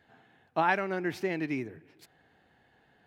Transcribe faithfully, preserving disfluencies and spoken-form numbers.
I don't understand it either.